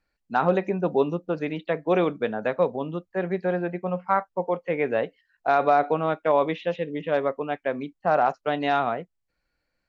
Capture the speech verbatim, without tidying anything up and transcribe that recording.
না হলে কিন্তু বন্ধুত্ব জিনিসটা গড়ে উঠবে না। দেখো, বন্ধুত্বের ভিতরে যদি কোনো ফাঁক ফোকর থেকে যায়, আহ, বা কোনো একটা অবিশ্বাসের বিষয় বা কোনো একটা মিথ্যার আশ্রয় নেওয়া হয়,